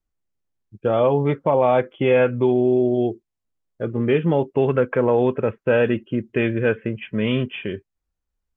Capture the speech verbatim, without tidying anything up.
Já ouvi falar que é do é do mesmo autor daquela outra série que teve recentemente.